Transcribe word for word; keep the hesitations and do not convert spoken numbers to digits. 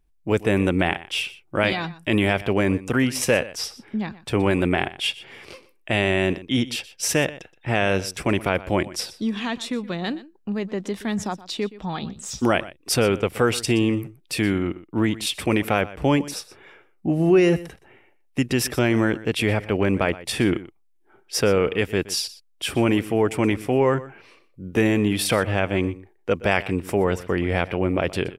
within the match, right? Yeah. And you have to win three sets yeah. to win the match. And each set has twenty-five points. You have to win with the difference of two points. Right. So the first team to reach twenty-five points with the disclaimer that you have to win by two. So if it's twenty-four twenty-four, then you start having the back and forth where you have to win by two.